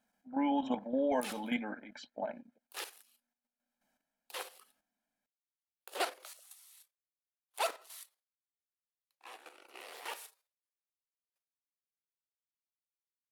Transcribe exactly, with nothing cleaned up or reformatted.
rules of war, the leader explained.